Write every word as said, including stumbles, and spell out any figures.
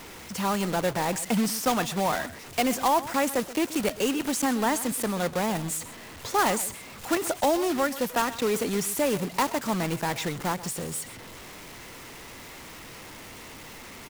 Italian leather bags, and so much more. And it's all priced at fifty to eighty percent less than similar brands. Plus, Quince only works with factories that use safe and ethical manufacturing practices.